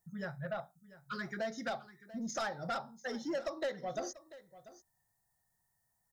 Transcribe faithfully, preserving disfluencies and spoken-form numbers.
กูอยากได้แบบอะไรก็ได้ที่แบบมึงใส่แล้วแบบไอ้เหี้ยต้องเด่นกว่าจ้ะต้องเด่นกว่าจ้ะ